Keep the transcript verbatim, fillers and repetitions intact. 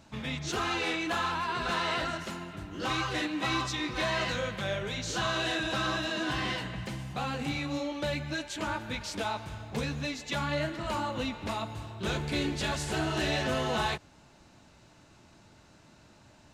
Between our minds, we can be together very soon. But he will make the traffic stop with his giant lollipop, looking just a little like